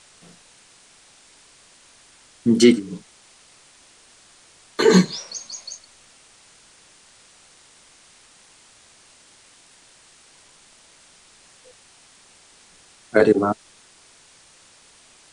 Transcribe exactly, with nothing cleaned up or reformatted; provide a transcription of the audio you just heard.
जी, जी। अरे वाह!